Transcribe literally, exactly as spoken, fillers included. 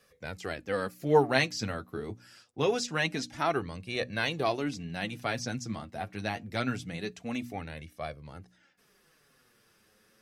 That's right. There are four ranks in our crew. Lowest rank is Powder Monkey at nine dollars and ninety-five cents a month. After that, Gunner's Mate at twenty-four dollars and ninety-five cents a month.